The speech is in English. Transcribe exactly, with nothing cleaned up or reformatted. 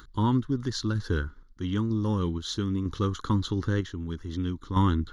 Armed with this letter, the young lawyer was soon in close consultation with his new client.